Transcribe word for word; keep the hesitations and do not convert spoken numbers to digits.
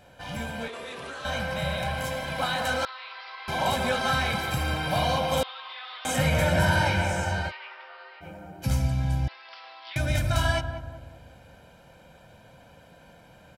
You will be blinded by the light of your life. Open your sacred eyes. You will find